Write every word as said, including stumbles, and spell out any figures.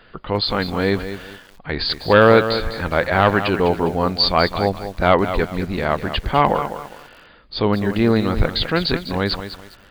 For cosine wave, I square it and I average it over one cycle. That would give me the average power. So when you're dealing with extrinsic noise,